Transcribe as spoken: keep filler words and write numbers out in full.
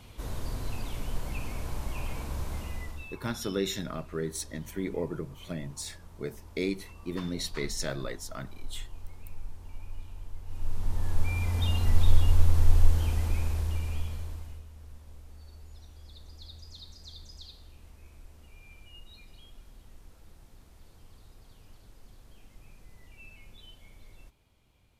The constellation operates in three orbital planes, with eight evenly spaced satellites on each.